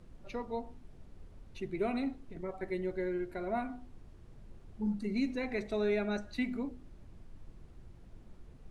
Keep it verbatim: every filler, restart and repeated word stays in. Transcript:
choco, chipirones, que es más pequeño que el calamar, puntillita, que es todavía más chico,